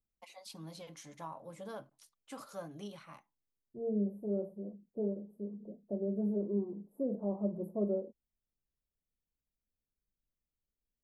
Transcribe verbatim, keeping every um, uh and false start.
申请那些执照，我觉得就很厉害。嗯，是的，是的，对的，是的，感觉就是嗯，是一条很不错的